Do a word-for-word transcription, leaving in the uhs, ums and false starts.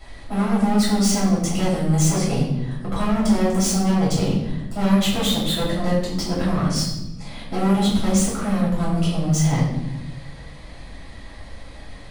When all these were assembled together in the city, upon the day of the solemnity, the archbishops were conducted to the palace, in order to place the crown upon the king's head.